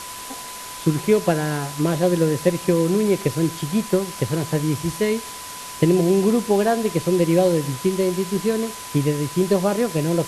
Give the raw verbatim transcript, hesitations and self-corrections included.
surgió para, más allá de lo de Sergio Núñez, que son chiquitos, que son hasta dieciséis, tenemos un grupo grande que son derivados de distintas instituciones y de distintos barrios que no los